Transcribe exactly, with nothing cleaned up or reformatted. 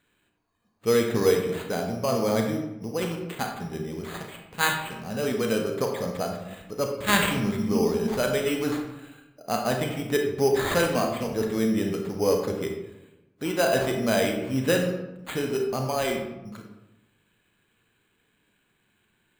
Very courageous, Stan. And by the way, I do, the way he captained India was such passion. I know he went over the top sometimes, but the passion was glorious. I mean, he was, uh, I think he did, brought so much, not just to Indian, but to world cricket. Be that as it may, he then, to the, uh, my